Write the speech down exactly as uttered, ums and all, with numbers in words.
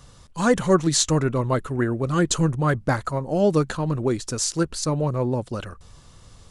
I'd hardly started on my career when I turned my back on all the common ways to slip someone a love letter.